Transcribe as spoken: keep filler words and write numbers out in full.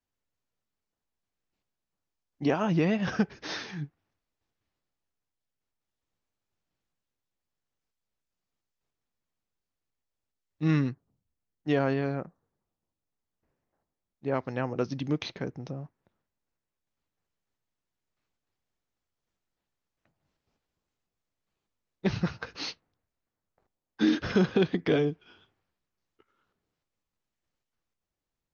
Ja, ja. Hm. Ja, ja, ja. Ja, aber ja, da sind die Möglichkeiten da. Geil.